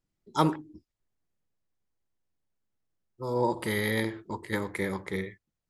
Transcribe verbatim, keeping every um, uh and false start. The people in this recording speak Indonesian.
Am- oh, oke, oke, oke, oke.